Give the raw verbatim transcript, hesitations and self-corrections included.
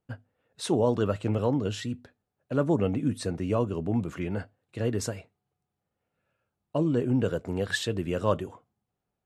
så aldri hverken hverandres skip, eller hvordan de utsendte jager- og bombeflyene greide seg. Alle underretninger skjedde via radio.